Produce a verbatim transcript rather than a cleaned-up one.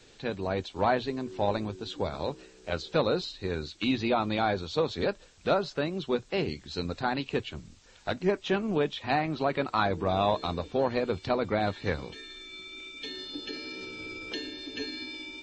headlights rising and falling with the swell, as Phyllis, his easy-on-the-eyes associate, does things with eggs in the tiny kitchen, a kitchen which hangs like an eyebrow on the forehead of Telegraph Hill.